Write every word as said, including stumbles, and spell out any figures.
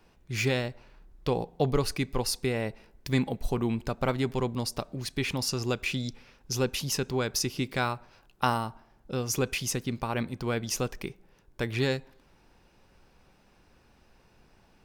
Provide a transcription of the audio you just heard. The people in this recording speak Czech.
že to obrovsky prospěje tvým obchodům, ta pravděpodobnost, ta úspěšnost se zlepší, zlepší se tvoje psychika a zlepší se tím pádem i tvoje výsledky. Takže